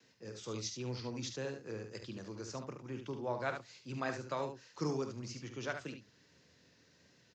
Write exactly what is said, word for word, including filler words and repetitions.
Só existia um jornalista aqui na delegação para cobrir todo o Algarve e mais a tal coroa de municípios que eu já referi.